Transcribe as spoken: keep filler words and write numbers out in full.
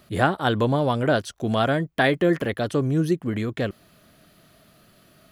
ह्या आल्बमा वांगडाच कुमारान title ट्रॅकाचो music video केलो.